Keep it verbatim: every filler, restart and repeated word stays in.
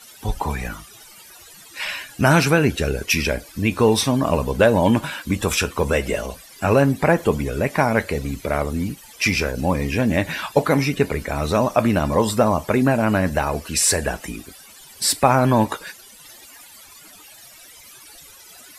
pokoja. Náš veliteľ, čiže Nicholson alebo Delon, by to všetko vedel. A len preto by lekárke výpravy, čiže mojej žene, okamžite prikázal, aby nám rozdala primerané dávky sedatív. Spánok